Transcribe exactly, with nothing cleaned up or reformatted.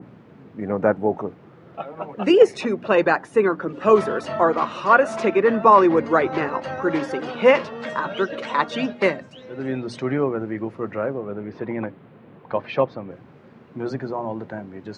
you know, that vocal. These two playback singer-composers are the hottest ticket in Bollywood right now, producing hit after catchy hit. Whether we're in the studio, whether we go for a drive, or whether we're sitting in a coffee shop somewhere, music is on all the time. We just